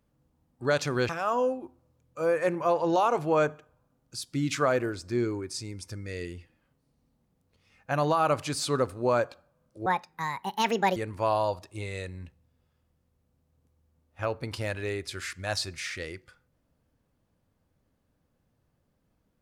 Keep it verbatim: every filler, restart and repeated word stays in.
rhetoric. How, uh, and a, a lot of what speechwriters do, it seems to me, and a lot of just sort of what what uh, everybody involved in helping candidates or message shape